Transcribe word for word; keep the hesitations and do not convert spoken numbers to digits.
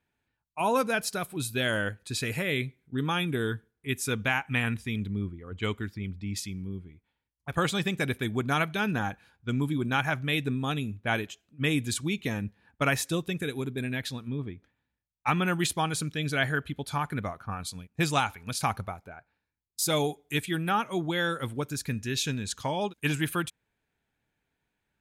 All of that stuff was there to say, hey, reminder, it's a Batman-themed movie or a Joker-themed D C movie. I personally think that if they would not have done that, the movie would not have made the money that it made this weekend, but I still think that it would have been an excellent movie. I'm going to respond to some things that I heard people talking about constantly. His laughing. Let's talk about that. So if you're not aware of what this condition is called, it is referred to